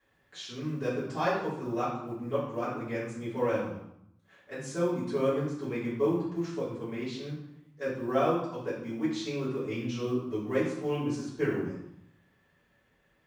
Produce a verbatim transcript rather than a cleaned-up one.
action that the tide of the luck would not run against me forever, and so determined to make a bold push for information at the route of that bewitching little angel, the graceful Missus Pirouet.